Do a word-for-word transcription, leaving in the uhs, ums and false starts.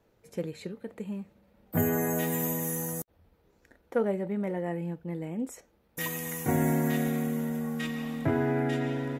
चलिए शुरू करते हैं। तो गाइस अभी मैं लगा रही हूँ अपने लेंस।